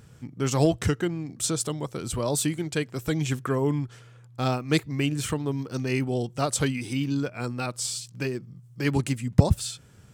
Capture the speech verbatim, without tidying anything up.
There's a whole cooking system with it as well. So you can take the things you've grown, uh, make meals from them, and they will. That's how you heal, and that's they they will give you buffs.